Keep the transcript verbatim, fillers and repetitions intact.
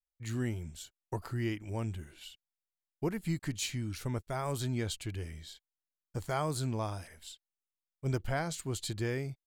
dreams, or create wonders? What if you could choose from a thousand yesterdays, a thousand lives, when the past was today